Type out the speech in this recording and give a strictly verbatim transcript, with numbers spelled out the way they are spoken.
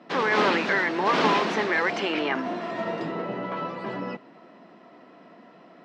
Temporarily earn more golds and raritanium.